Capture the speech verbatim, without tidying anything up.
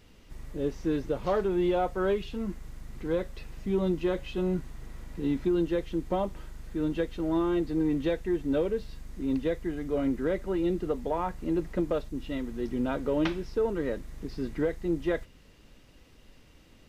This is the heart of the operation. Direct fuel injection, the fuel injection pump, fuel injection lines into the injectors. Notice the injectors are going directly into the block, into the combustion chamber. They do not go into the cylinder head. This is direct injection.